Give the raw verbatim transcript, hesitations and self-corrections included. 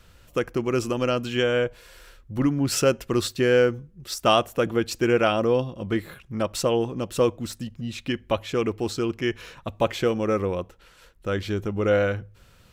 tak to bude znamenat, že budu muset prostě vstát tak ve čtyři ráno, abych napsal, napsal kus té knížky, pak šel do posilky a pak šel moderovat. Takže to bude